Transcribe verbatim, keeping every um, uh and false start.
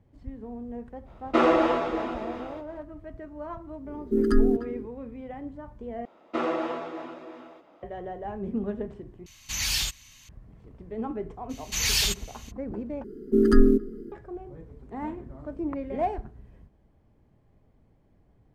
On ne faites pas peur, vous faites voir vos blancs jupons et vos vilaines jarretières. La la la, mais moi je ne sais plus. C'est bien embêtant, non, c'est comme ça. Ben oui, ben. Quand même. Hein? Continuez l'air.